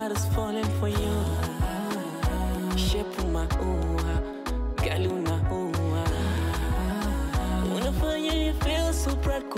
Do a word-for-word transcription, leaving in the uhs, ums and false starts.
heart is falling for you. Shape maua, gali una ua. Unafanya you feel so proud.